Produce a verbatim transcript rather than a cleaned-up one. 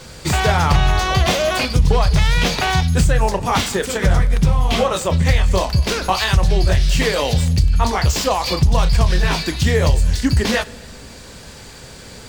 Style to the butt. This ain't on the pot tip. Check it out. What is a panther? An animal that kills. I'm like a shark with blood coming out the gills. You can never.